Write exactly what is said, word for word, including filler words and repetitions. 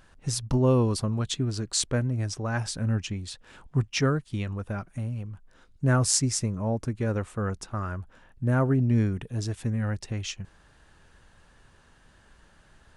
His blows, on which he was expending his last energies, were jerky and without aim, now ceasing altogether for a time, now renewed as if in irritation.